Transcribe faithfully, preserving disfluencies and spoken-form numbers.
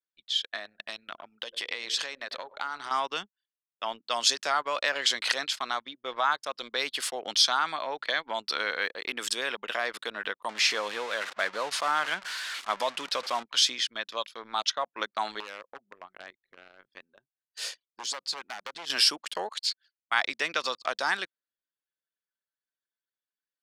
iets. En, en omdat je E S G net ook aanhaalde, dan, dan zit daar wel ergens een grens van, nou wie bewaakt dat een beetje voor ons samen ook, hè? Want uh, individuele bedrijven kunnen er commercieel heel erg bij welvaren. Maar wat doet dat dan precies met wat we maatschappelijk dan weer ook belangrijk uh, vinden? Dus dat, uh, nou, dat is een zoektocht. Maar ik denk dat dat uiteindelijk